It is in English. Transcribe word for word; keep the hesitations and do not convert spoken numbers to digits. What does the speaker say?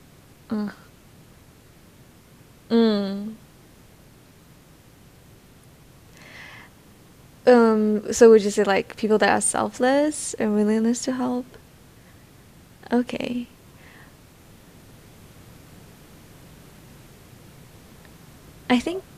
Ugh. Mm. Um, so would you say like people that are selfless and willingness to help? Okay. I think